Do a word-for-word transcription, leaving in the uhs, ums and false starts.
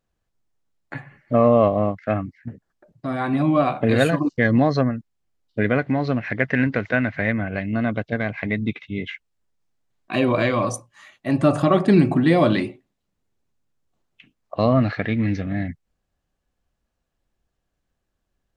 اه اه فاهم. فيعني هو خلي بالك الشغل. معظم خلي بالك معظم الحاجات اللي انت قلتها انا فاهمها، لان انا بتابع الحاجات دي كتير. ايوه ايوه اصلا. انت اتخرجت من الكليه ولا ايه؟ اه انا خريج من زمان.